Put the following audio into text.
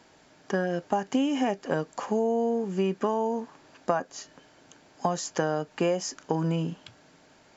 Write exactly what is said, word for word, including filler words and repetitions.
The party had a cool vibe but was the guests only.